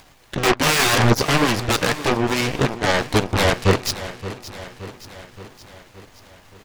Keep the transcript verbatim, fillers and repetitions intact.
Tobiah has always been actively involved in politics.